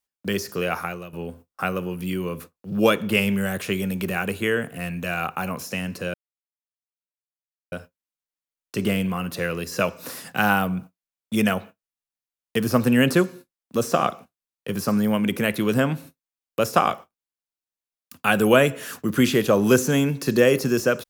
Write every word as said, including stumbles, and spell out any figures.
basically a high level high level view of what game you're actually going to get out of here, and uh, I don't stand to to gain monetarily. So, um, you know, if it's something you're into, let's talk. If it's something you want me to connect you with him, let's talk. Either way, we appreciate y'all listening today to this episode.